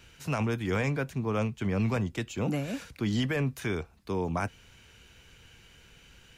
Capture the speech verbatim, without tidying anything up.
아무래도 여행 같은 거랑 좀 연관이 있겠죠. 네. 또 이벤트, 또 맛